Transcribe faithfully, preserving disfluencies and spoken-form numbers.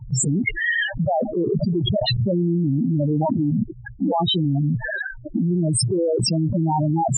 sink, but it, to be kept clean, and, you know, they won't be washing them, you know, spirits or anything out in that